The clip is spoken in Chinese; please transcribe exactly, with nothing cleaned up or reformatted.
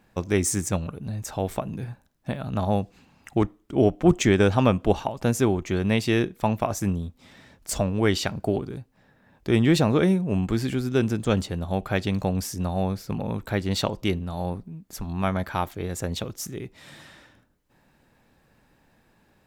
类似这种人超烦的。哎呀、啊，然后我我不觉得他们不好，但是我觉得那些方法是你从未想过的。对，你就想说，哎、欸，我们不是就是认真赚钱，然后开间公司，然后什么开间小店，然后什么卖卖咖啡啊、三小之类的。